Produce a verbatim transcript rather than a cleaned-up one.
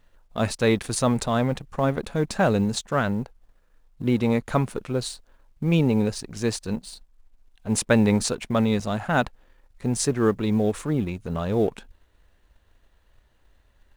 I stayed for some time at a private hotel in the Strand, leading a comfortless, meaningless existence, and spending such money as I had considerably more freely than I ought.